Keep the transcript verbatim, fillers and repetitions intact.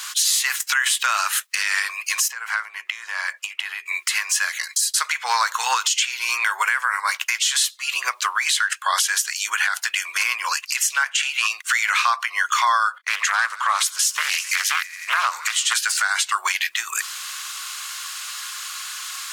sift through stuff, and instead of having to do that, you did it in ten seconds. Some people are like, oh, it's cheating or whatever. And I'm like, it's just speeding up the research process that you would have to do manually. It's not cheating for you to hop in your car and drive across the state, is it? No, it's just a faster way to do it.